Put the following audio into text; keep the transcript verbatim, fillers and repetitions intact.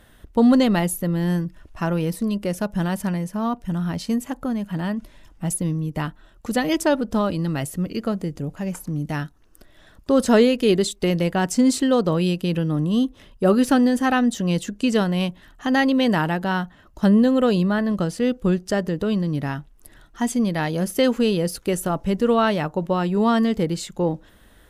본문의 말씀은 바로 예수님께서 변화산에서 변화하신 사건에 관한 말씀입니다. 구 장 일 절부터 있는 말씀을 읽어드리도록 하겠습니다. 또 저희에게 이르시되 내가 진실로 너희에게 이르노니 여기 섰는 사람 중에 죽기 전에 하나님의 나라가 권능으로 임하는 것을 볼 자들도 있느니라 하시니라. 엿새 후에 예수께서 베드로와 야고보와 요한을 데리시고